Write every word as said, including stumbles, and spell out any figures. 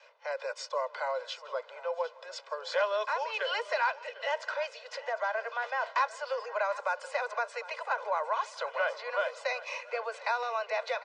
had that star power that she was like, you know what, this person... L L Cool I mean, J. listen, I, that's crazy. You took that right out of my mouth. Absolutely what I was about to say. I was about to say, think about who our roster was. Right, you know right. what I'm saying? There was L L on Def Jam.